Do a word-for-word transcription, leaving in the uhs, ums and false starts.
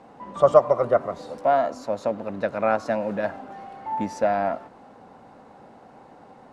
Sosok pekerja keras. Apa sosok pekerja keras yang udah bisa